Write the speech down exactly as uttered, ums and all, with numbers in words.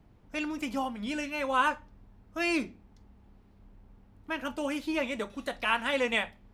เฮ้ยแล้วมึงจะยอมอย่างนี้เลยไงวะเฮ้ยแม่งทำตัวให้เหี้ยอย่างเงี้ยเดี๋ยวกูจัดการให้เลยเนี่ย